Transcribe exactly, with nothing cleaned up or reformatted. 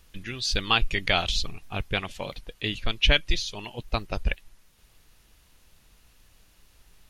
Aggiunse Mike Garson al pianoforte e i concerti sono ottantatré.